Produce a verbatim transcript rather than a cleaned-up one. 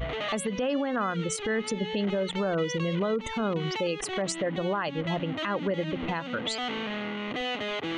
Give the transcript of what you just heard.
As the day went on, the spirits of the Fingos rose, and in low tones they expressed their delight at having outwitted the Kaffirs.